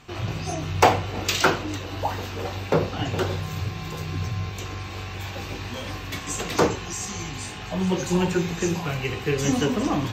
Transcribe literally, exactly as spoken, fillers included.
Ama bak buna çok dikkat etmen gerekiyor mesela, tamam mı?